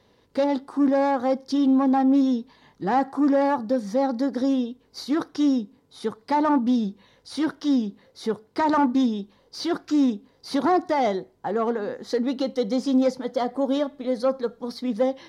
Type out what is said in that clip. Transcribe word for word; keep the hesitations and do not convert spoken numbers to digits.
Quelle couleur est-il, mon ami? La couleur de vert de gris. Sur qui? Sur Calambie. Sur qui? Sur Calambie. Sur qui? Sur un tel. Alors le, celui qui était désigné se mettait à courir, puis les autres le poursuivaient